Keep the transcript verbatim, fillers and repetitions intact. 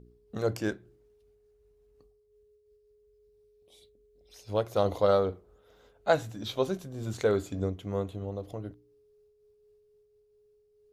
Ok. C'est vrai que c'est incroyable. Ah, c'était- je pensais que c'était des esclaves aussi, donc tu m'en tu m'en apprends quelque